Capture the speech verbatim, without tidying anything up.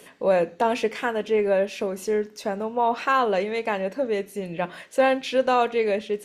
我当时看的这个手心全都冒汗了，因为感觉特别紧张。虽然知道这个是